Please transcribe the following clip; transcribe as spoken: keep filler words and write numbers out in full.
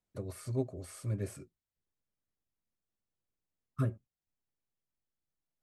でもすごくおすすめです。はい。